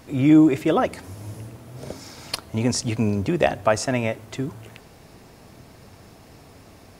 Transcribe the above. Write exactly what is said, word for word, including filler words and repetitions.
you if you like. And you can, you can do that by sending it to